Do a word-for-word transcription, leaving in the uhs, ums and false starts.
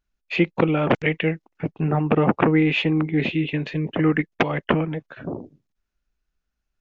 She collaborated with a number of Croatian musicians including Boytronic.